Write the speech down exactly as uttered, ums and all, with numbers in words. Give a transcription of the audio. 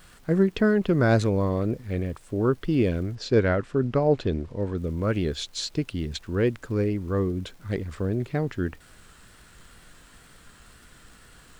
I return to Massillon, and at four p m set out for Dalton over the muddiest, stickiest red clay roads I ever encountered.